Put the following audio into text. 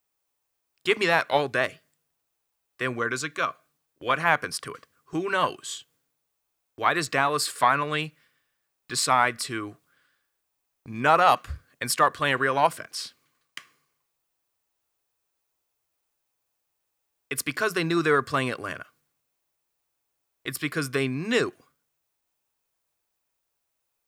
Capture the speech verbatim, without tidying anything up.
Give me that all day. Then where does it go? What happens to it? Who knows? Why does Dallas finally decide to nut up and start playing real offense? It's because they knew they were playing Atlanta. It's because they knew